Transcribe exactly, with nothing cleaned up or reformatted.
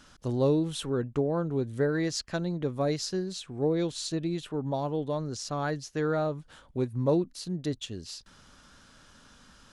The loaves were adorned with various cunning devices. Royal cities were modeled on the sides thereof with moats and ditches.